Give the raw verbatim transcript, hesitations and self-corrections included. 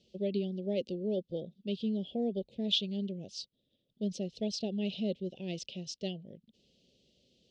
Already on the right the whirlpool, making a horrible crashing under us, whence I thrust out my head with eyes cast downward.